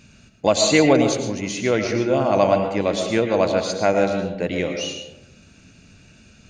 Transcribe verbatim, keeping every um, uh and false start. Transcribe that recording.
La seua disposició ajuda a la ventilació de les estades interiors.